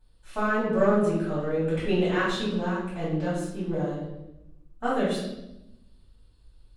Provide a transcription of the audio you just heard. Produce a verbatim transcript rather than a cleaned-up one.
fine bronzy coloring between ashy black and dusky red. Others